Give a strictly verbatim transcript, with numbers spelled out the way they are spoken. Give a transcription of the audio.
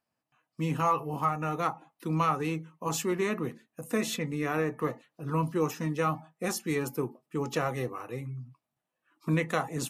မီဟယ် အိုဟာနာကသူမသည်ဩစတြေးလျတွင်အသက်ရှင်နေရတဲ့အတွက်အလွန်ပျော်ရွှင်ကြောင်း S B S သို့ပြောကြားခဲ့ပါတယ်။မနှစ်ကအစ္စ